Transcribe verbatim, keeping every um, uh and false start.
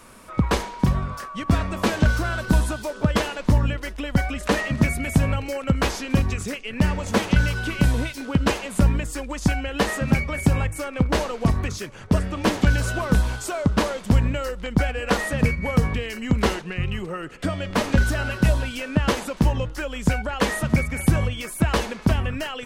You about to feel the chronicles of a bionicle lyric, lyrically spitting, dismissing. I'm on a mission and just hitting. Now it's written and kitten, hitting with mittens. I'm missing, wishing, man, listen. I glisten like sun and water while fishing. Bust the move in this word. Serve words with nerve embedded. I said it word, damn you nerd, man, you heard. Coming from the town of Illy and alleys are full of Phillies and rallies. Suckers get silly and Sally, them found in alleys.